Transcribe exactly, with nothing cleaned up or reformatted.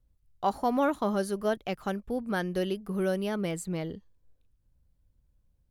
অসমৰ সহযোগত এখন পূব মাণ্ডলিক ঘূৰণীয়া মেজমেল